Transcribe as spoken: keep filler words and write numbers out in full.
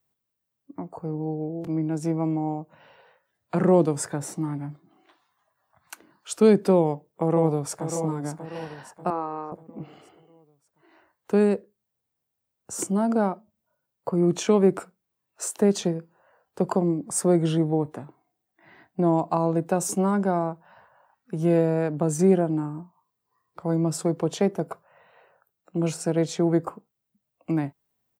koju mi nazivamo rodovska snaga. Što je to rodovska snaga? A, to je snaga koju čovjek steče tokom svojeg života. No, ali ta snaga je bazirana, kao ima svoj početak, može se reći uvijek ne.